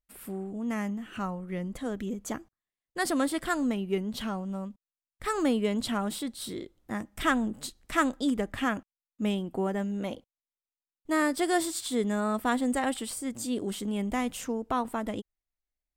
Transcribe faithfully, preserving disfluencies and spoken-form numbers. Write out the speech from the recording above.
福南好人特别奖。那什么是抗美援朝呢？抗美援朝是指那抗抗议的抗，美国的美。那这个是指呢，发生在二十世纪五十年代初爆发的